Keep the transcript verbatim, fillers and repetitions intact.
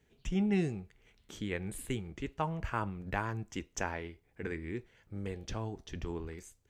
ที่หนึ่งเขียนสิ่งที่ต้องทำด้านจิตใจหรือ mental to do list